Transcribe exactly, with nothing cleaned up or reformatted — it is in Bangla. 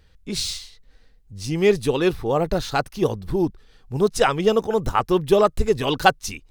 ইস, জিমের জলের ফোয়ারাটার স্বাদ কি অদ্ভুত! মনে হচ্ছে আমি যেন কোনও ধাতব জলার থেকে জল খাচ্ছি।